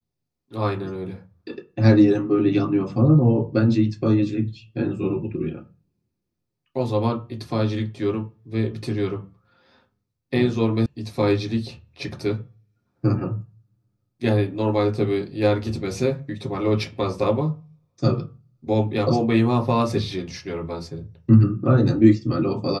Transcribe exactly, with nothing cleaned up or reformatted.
Aynen öyle. Her yerin böyle yanıyor falan. O bence itfaiyecilik en zoru budur ya. O zaman itfaiyecilik diyorum ve bitiriyorum. En Tamam. zor meslek itfaiyecilik çıktı. Hı hı. Yani normalde tabii yer gitmese büyük ihtimalle o çıkmazdı ama Tabii. bom ya Az- bomba imha falan seçeceğini düşünüyorum ben senin. Hı hı. Aynen, büyük ihtimalle o falan.